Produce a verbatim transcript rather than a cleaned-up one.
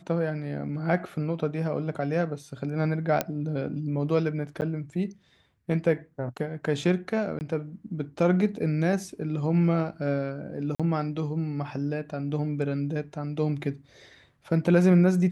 طب يعني معاك في النقطة دي هقولك عليها، بس خلينا نرجع ل- للموضوع اللي بنتكلم فيه. انت اه. ك- كشركة انت بتارجت الناس اللي هم آه، اللي هم عندهم محلات، عندهم براندات، عندهم كده. فانت لازم الناس دي